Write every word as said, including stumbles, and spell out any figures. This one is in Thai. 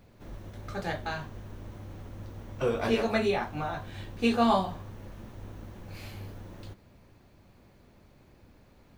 เข้าใจป่ะเออพี่ก็ไม่ได้อยากมาพี่ก็